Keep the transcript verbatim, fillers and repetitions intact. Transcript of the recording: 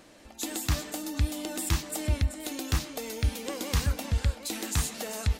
Just let the music dance.